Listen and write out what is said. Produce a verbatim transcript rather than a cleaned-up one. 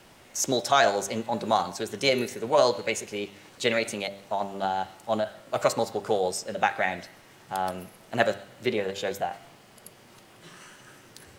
small tiles in, on demand. So as the D A moves through the world, we're basically generating it on, uh, on a, across multiple cores in the background. Um, and have a video that shows that.